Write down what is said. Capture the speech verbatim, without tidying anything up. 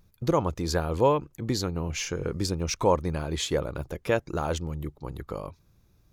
dramatizálva bizonyos, bizonyos kardinális jeleneteket, lásd mondjuk mondjuk a